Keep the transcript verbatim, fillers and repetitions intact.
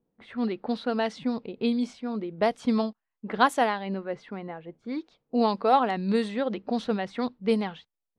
des consommations et émissions des bâtiments grâce à la rénovation énergétique, ou encore la mesure des consommations d'énergie.